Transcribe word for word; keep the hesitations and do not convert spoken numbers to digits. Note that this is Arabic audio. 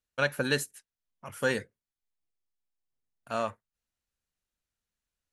بالك فلست حرفيا. اه.